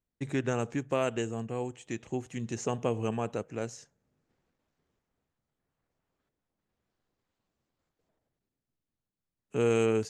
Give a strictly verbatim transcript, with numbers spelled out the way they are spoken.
Et que dans la plupart des endroits où tu te trouves, tu ne te sens pas vraiment à ta place. Euh,